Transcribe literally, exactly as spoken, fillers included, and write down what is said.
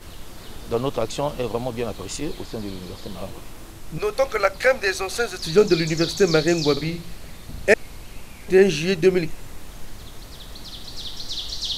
Donc notre action est vraiment bien appréciée au sein de l'université Maringouabi. Notons que la crème des anciens étudiants de l'université Maringouabi est un juillet deux mille